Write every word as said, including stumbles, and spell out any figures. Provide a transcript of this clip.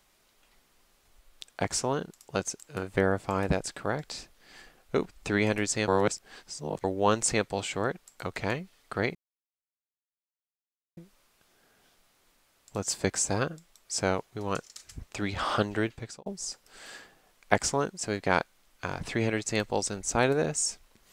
Excellent. Let's uh, verify that's correct. Oh, three hundred samples. So for one sample short. Okay, great. Let's fix that. So we want three hundred pixels. Excellent. So we've got uh, three hundred samples inside of this.